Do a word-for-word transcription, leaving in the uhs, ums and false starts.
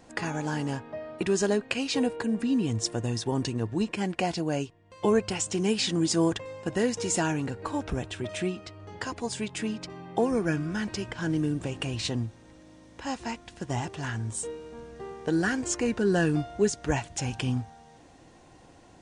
Carolina. It was a location of convenience for those wanting a weekend getaway or a destination resort for those desiring a corporate retreat, couples retreat, or a romantic honeymoon vacation. Perfect for their plans. The landscape alone was breathtaking.